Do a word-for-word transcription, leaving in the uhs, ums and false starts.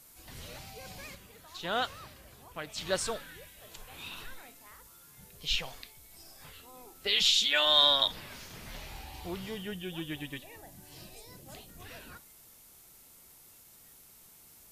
Tiens. Prends les petits glaçons. T'es chiant. T'es chiant. Oui, oui, oui, oui, oui, oui, oui.